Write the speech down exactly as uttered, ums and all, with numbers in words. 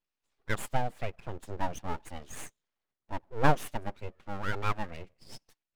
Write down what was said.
are still frequent in those waters, but most of the people are never reached.